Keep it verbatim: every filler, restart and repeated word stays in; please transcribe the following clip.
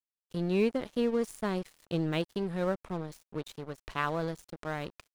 He knew that he was safe in making her a promise which he was powerless to break.